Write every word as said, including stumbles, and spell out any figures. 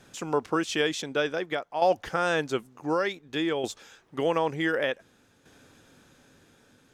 Customer Appreciation Day. They've got all kinds of great deals going on here at